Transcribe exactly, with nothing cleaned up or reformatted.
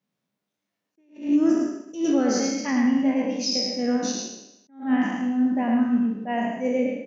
فیک نیوز این واژه تعمیم دهد پیش اختراع شد. نامرئیان زمانی بود و از دل